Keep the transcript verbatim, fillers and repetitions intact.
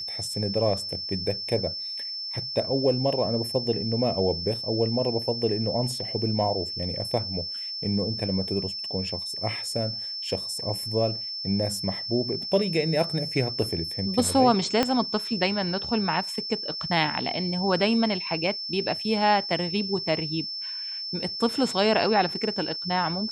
تحسن دراستك، بدك كذا. حتى أول مرة أنا بفضل إنه ما أوبخ، أول مرة بفضل إنه أنصحه بالمعروف، يعني أفهمه إنه أنت لما تدرس بتكون شخص أحسن، شخص أفضل، الناس محبوبة، بطريقة إني أقنع فيها الطفل. فهمتي بص، هو علي؟ مش لازم الطفل دايما ندخل معاه في سكة إقناع، لأن هو دايما الحاجات بيبقى فيها ترغيب وترهيب. الطفل صغير قوي على فكرة الإقناع، ممكن